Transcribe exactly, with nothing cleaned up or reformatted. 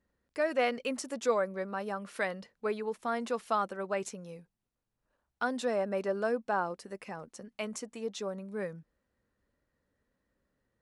Go then into the drawing-room, my young friend, where you will find your father awaiting you." Andrea made a low bow to the Count and entered the adjoining room.